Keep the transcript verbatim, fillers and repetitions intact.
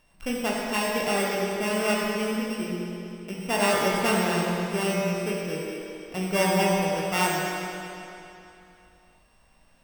Princess tied the egg in the center of the institute and set out with Sunrise to join her sisters and go home with her father.